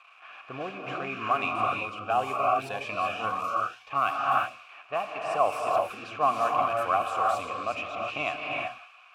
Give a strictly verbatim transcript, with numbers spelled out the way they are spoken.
The more you trade money for the most valuable possession on earth, time, that itself is a pretty strong argument for outsourcing as much as you can.